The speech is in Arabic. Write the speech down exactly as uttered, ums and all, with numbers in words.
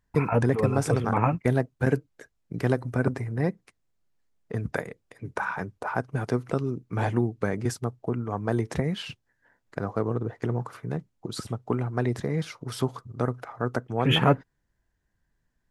لكن ده حد لكن ولا انت مثلا مع حد؟ جالك برد، جالك برد هناك، انت انت انت حتمي هتفضل مهلوك بقى، جسمك كله عمال يترعش. كان اخويا برضه بيحكي لي موقف هناك، وجسمك كله عمال يترعش وسخن، درجة حرارتك مفيش مولع. حد.